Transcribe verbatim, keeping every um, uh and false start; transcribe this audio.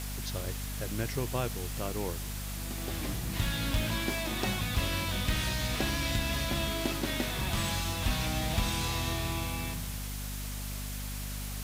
website at metro bible dot org.